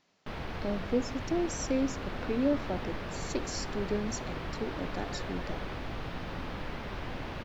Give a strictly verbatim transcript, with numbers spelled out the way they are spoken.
The visitor says a prayer for the six students and two adults who died.